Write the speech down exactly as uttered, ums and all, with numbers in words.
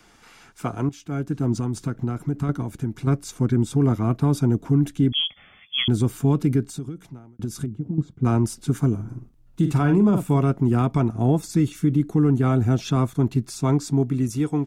veranstaltet am Samstagnachmittag auf dem Platz vor dem Soler Rathaus eine Kundgebung, eine sofortige Zurücknahme des Regierungsplans zu verlangen. Die Teilnehmer forderten Japan auf, sich für die Kolonialherrschaft und die Zwangsmobilisierung